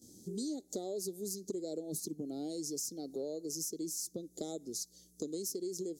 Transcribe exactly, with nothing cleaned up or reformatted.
minha causa vos entregarão aos tribunais e às sinagogas e sereis espancados, também sereis levados